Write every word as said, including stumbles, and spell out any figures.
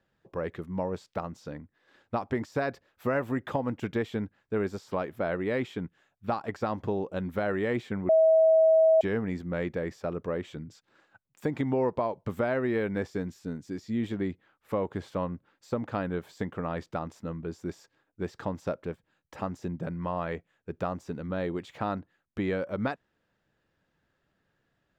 break of Morris dancing. That being said, for every common tradition, there is a slight variation. That example and variation would be Germany's May Day celebrations. Thinking more about Bavaria in this instance, it's usually focused on some kind of synchronized dance numbers, this this concept of Tanzen den Mai, the dance into May, which can be a, a met